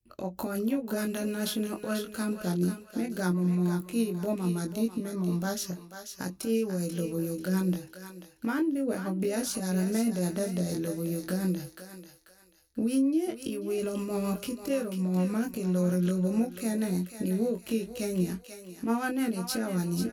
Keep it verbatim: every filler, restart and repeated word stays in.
okony Uganda National Oil Company me gamo mo ki boma madit me Mombasa ati wa i lobo Uganda. Man bi weko biashara mede adada i lobo Uganda. Winye i wilo mo ki tero mo ma ki loro lobo mukene ni wuok ki Kenya ma wanene cawani